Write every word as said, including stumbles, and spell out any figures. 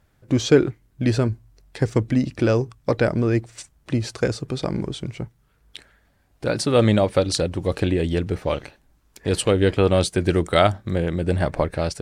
du selv ligesom kan forblive glad, og dermed ikke blive stresset på samme måde, synes jeg. Det har altid været min opfattelse, at du godt kan lide at hjælpe folk. Jeg tror i virkeligheden også, det er det, du gør med, med den her podcast.